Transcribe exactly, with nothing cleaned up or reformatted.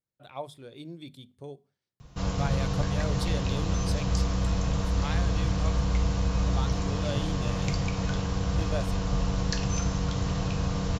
afsløre, inden vi gik på, var jeg, kom jeg jo til at nævne en ting. For mig er det jo nok på mange måder en af, det er i hvert fald